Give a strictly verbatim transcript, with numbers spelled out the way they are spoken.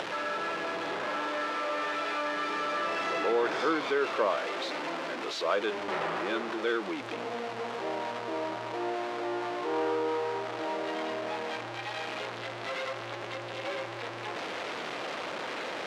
The Lord heard their cries and decided to end their weeping.